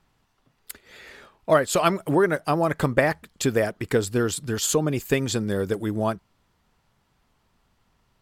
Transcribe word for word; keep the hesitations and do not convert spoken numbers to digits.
All right, so I'm we're gonna I want to come back to that because there's there's so many things in there that we want